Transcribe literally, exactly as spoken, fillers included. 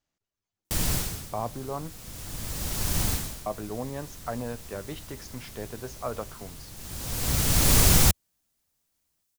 Babylon, Babyloniens eine der wichtigsten Städte des Altertums.